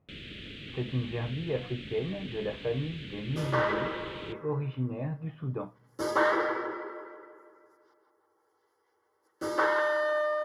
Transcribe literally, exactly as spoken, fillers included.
C'est une gerbille africaine de la famille des libellés et originaire du Soudan.